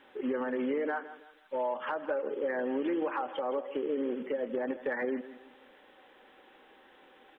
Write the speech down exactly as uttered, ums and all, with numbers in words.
yamaniyiina oo hadda weli waxa socodka in inta ajaanib tahay